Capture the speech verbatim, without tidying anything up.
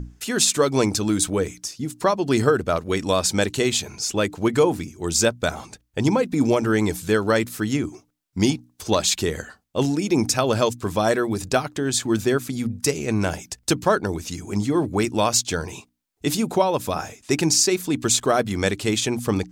If you're struggling to lose weight, you've probably heard about weight loss medications like Wegovy or Zepbound, and you might be wondering if they're right for you. Meet PlushCare, a leading telehealth provider with doctors who are there for you day and night to partner with you in your weight loss journey. If you qualify, they can safely prescribe you medication from the